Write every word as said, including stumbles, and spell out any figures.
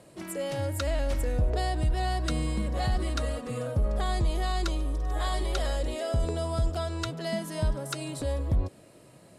Tell, tell, tell, baby, baby, baby, baby, oh. Honey, honey, honey, honey, oh. No one can replace your position.